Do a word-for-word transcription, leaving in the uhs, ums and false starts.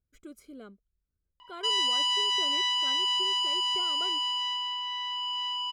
কষ্টে ছিলাম কারণ ওয়াশিংটনের কানেক্টিং ফ্লাইটটা আমার